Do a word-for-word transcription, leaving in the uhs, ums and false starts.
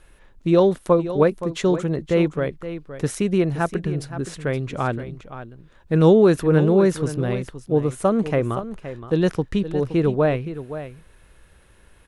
The old folk wake the children at daybreak to see the inhabitants of this strange island. And always when a noise was made, or the sun came up, the little people hid away.